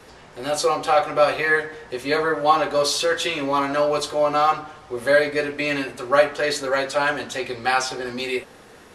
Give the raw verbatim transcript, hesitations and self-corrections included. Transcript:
And that's what I'm talking about here. If you ever want to go searching, you want to know what's going on, we're very good at being at the right place at the right time and taking massive and immediate